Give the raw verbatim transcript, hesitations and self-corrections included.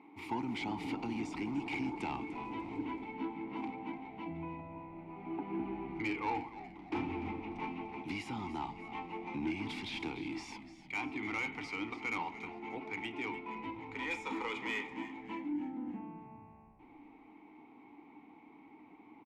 Vor dem Arbeiten euer Ringekit an? Wir auch. Wieso noch? Wir verstehen uns. Gerne tun wir euch persönlich beraten, auch per Video. Grüß dich, Frau Schmidt.